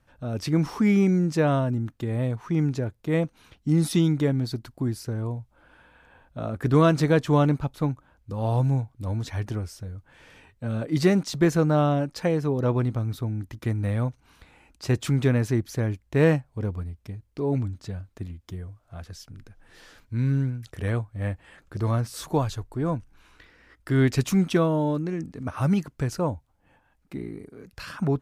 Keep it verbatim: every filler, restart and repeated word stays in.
아, 지금 후임자님께, 후임자께 인수인계하면서 듣고 있어요. 아, 그동안 제가 좋아하는 팝송 너무 너무 잘 들었어요. 아, 이젠 집에서나 차에서 오라버니 방송 듣겠네요. 재충전해서 입사할 때 오라버니께 또 문자 드릴게요 하셨습니다. 음 그래요. 예, 그동안 수고하셨고요. 그 재충전을 마음이 급해서 다 못